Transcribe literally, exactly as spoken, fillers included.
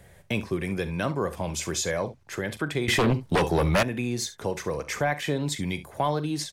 including the number of homes for sale, transportation, local amenities, cultural attractions, unique qualities,